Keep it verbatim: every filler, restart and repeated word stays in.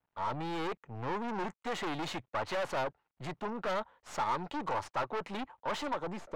आमी एक नवी नृत्य शैली शिकपाचे आसात जी तुमकां सामकी घोस्ताक वतली अशें म्हाका दिसता.